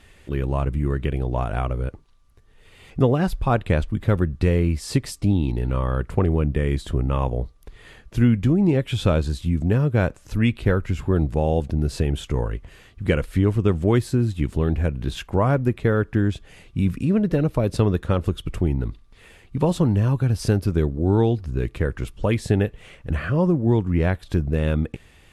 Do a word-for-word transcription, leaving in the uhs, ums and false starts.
A lot of you are getting a lot out of it. In the last podcast, we covered day sixteen in our twenty-one Days to a Novel. Through doing the exercises, you've now got three characters who are involved in the same story. You've got a feel for their voices, you've learned how to describe the characters, you've even identified some of the conflicts between them. You've also now got a sense of their world, the character's place in it, and how the world reacts to them.